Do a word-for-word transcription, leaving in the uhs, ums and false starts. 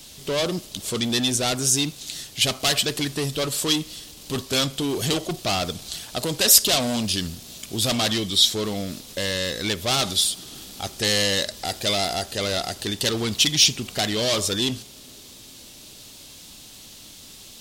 território, foram indenizadas e já parte daquele território foi, portanto, reocupada. Acontece que aonde os amarildos foram é, levados até aquela, aquela, aquele que era o antigo Instituto Cariosa ali,